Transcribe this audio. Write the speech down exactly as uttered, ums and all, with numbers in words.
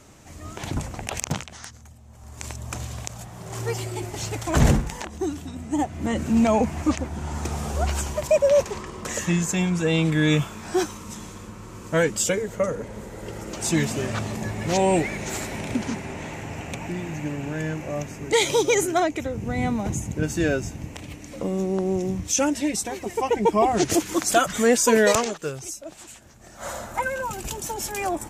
That meant no. He seems angry. Alright, start your car. Seriously. No! He's gonna ram us. Like He's not gonna ram us. Yes, he is. Oh. Shantae, start the fucking car. Stop messing around with this. I don't know, it feels so surreal.